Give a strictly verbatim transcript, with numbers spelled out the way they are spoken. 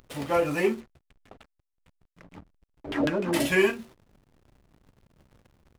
We'll go to them. And in return,